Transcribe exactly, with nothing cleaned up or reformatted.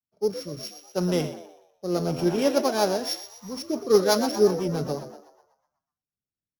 Cursos, també, però la majoria de vegades busco programes d'ordinador.